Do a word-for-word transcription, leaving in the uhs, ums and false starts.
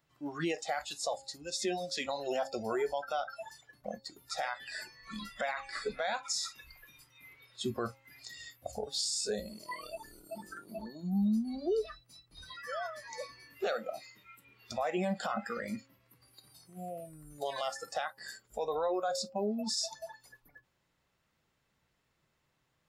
reattach itself to the ceiling, so you don't really have to worry about that. I'm going to attack the back bats. Super. Of course. And there we go. Dividing and conquering. Um, one last attack for the road, I suppose.